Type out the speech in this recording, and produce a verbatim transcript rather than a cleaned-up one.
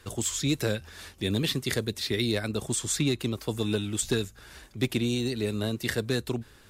خصوصيتها لأن مش انتخابات تشريعية، عندها خصوصية كما تفضل الأستاذ بكري، لأن انتخابات رب